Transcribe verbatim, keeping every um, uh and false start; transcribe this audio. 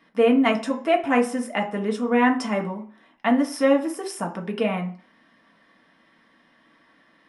Then they took their places at the little round table, and the service of supper began.